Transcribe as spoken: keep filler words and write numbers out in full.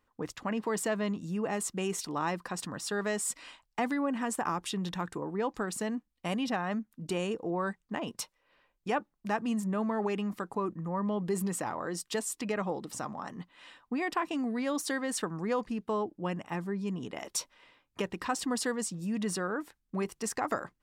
With twenty-four seven U S-based live customer service, everyone has the option to talk to a real person anytime, day or night. Yep, that means no more waiting for, quote, normal business hours just to get a hold of someone. We are talking real service from real people whenever you need it. Get the customer service you deserve with Discover.